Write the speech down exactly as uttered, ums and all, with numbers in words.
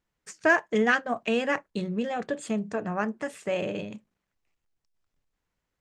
Sta- L'anno era il milleottocentonovantasei.